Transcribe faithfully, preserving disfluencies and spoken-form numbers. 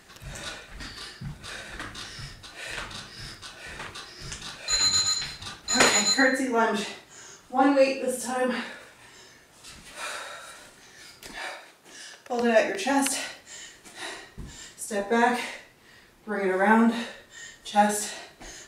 Okay, curtsy lunge. One weight this time. Hold it at your chest. Step back, bring it around, chest,